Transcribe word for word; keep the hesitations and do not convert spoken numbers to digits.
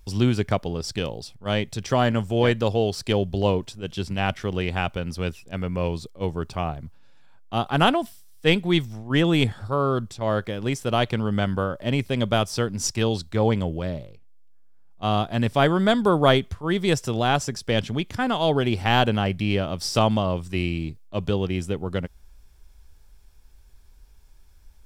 lose a couple of skills, right? To try and avoid the whole skill bloat that just naturally happens with M M Os over time. Uh, and I don't think we've really heard, Tark, at least that I can remember, anything about certain skills going away. Uh, and if I remember right, previous to the last expansion, we kind of already had an idea of some of the abilities that were going to